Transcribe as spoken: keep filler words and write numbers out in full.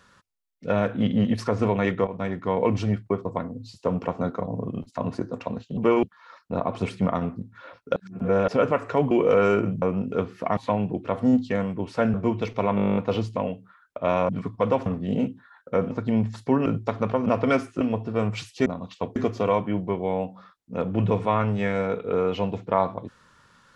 i, i wskazywał na jego, na jego olbrzymi wpływ na systemu prawnego Stanów Zjednoczonych. I był, a przede wszystkim Anglii. Sir Edward Coke był w Anglii, był prawnikiem, był, był też parlamentarzystą, wykładowcą takim wspólnym, tak naprawdę, natomiast motywem wszystkiego, na kształt tego, co robił, było budowanie rządów prawa.